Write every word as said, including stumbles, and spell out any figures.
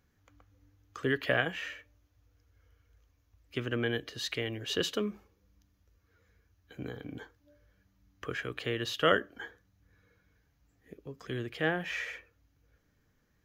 Clear cache. Give it a minute to scan your system, and then push OK to start. It will clear the cache.